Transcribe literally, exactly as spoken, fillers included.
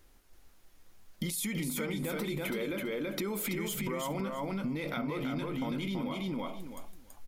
Issu d'une famille d'intellectuels, Theophilus Brown naît à Moline, en Illinois.